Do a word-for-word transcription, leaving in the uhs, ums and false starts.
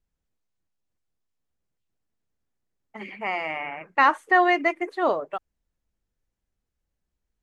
হ্যাঁ, কাস্টাওয়ে দেখেছো?